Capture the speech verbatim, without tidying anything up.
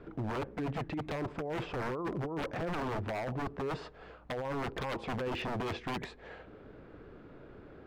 with Bridger Teton Forest, so we're, we're heavily involved with this, along with conservation districts.